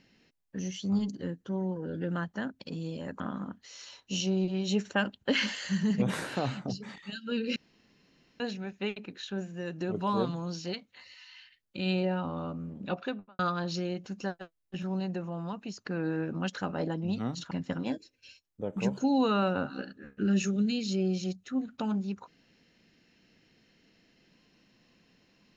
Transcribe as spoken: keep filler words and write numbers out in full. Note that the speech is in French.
Je finis d tôt, heu, le matin et heu, ben, j'ai j'ai faim. J'ai faim donc je me fais quelque chose de de bon à OK. manger et hem, après, ben, j'ai toute la journée devant moi puisque moi je travaille la Mmh nuit, je mh. travaille infirmière. Du D'accord. coup, heu, la journée, j'ai j'ai tout le temps libre.